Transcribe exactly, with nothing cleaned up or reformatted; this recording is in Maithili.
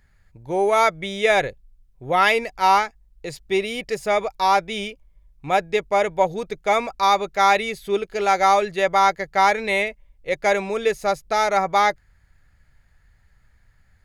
गोवा बीयर, वाइन आ स्पीरिटसभ आदि मद्यपर बहुत कम आबकारी शुल्क लगाओल जयबाक कारणेँ एकर मूल्य सस्ता रहबाक